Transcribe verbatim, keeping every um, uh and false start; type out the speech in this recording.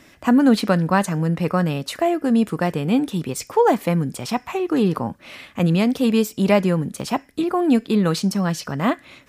단문 오십 원과 장문 백 원의 추가 요금이 부과되는 케이비에스 Cool 에프엠 문자샵 팔구일공 아니면 케이비에스 이라디오 문자샵 일공육일로 신청하시거나